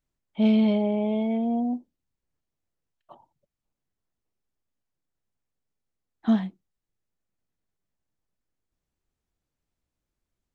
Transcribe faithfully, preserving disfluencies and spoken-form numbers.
へえ。はい。